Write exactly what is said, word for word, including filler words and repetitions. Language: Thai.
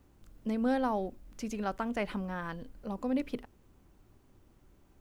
ในเมื่อเราจริงๆเราตั้งใจทำงานเราก็ไม่ได้ผิด